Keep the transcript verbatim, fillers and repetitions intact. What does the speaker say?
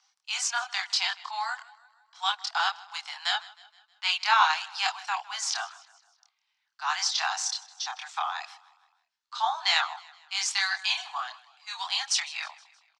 Is not their tent cord plucked up within them? They die, yet without wisdom. God is just. Chapter five. Call now. Is there anyone who will answer you?